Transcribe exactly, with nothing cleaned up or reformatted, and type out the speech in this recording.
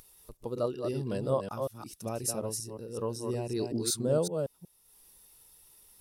Povedal jeho meno a v ich tvári sa roz, rozjaril úsmev.